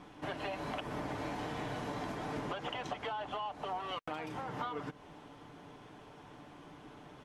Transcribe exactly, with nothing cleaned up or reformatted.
fifteen. Let's get the guys off the roof.